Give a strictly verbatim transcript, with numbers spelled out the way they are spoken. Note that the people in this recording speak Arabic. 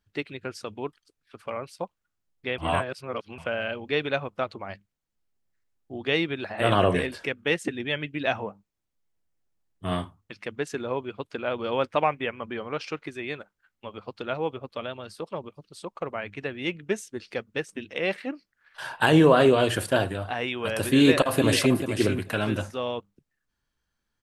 تكنيكال سبورت في فرنسا، جايب اه. لها ياسر ربون ف... وجايب القهوه بتاعته معاه، وجايب الح- يا نهار ال- ابيض. الكباس اللي بيعمل بيه القهوه. اه. الكباس اللي هو بيحط القهوه، هو طبعا بيعم- ما بيعملوش تركي زينا، ما بيحط القهوه بيحط عليها ميه سخنه وبيحط السكر وبعد كده بيكبس بالكباس للاخر. ايوه ايوه ايوه، شفتها دي اه. ايوه حتى ب- في لا كافي لا ماشين بتيجي بال- بالكلام ده. بالظبط.